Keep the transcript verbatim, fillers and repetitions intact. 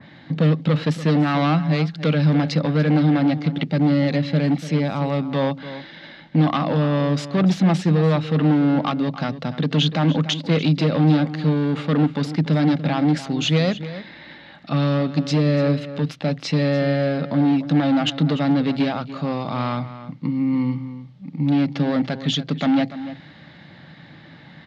profesionála, hej, ktorého máte overeného, má nejaké prípadne referencie, alebo no a o, skôr by som asi volila formu advokáta, pretože tam určite ide o nejakú formu poskytovania právnych služieb, kde v podstate oni to majú naštudované, vedia ako a mm, nie je to len také, že to tam nejak